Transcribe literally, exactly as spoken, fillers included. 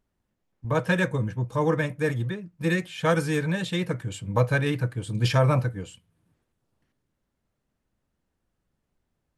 Batarya koymuş. Bu power bankler gibi. Direkt şarj yerine şeyi takıyorsun. Bataryayı takıyorsun. Dışarıdan takıyorsun.